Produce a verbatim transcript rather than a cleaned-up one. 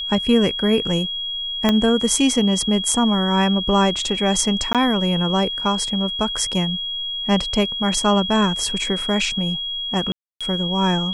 I feel it greatly, and though the season is midsummer, I am obliged to dress entirely in a light costume of buckskin, and take Marsala baths which refresh me, at least for the while.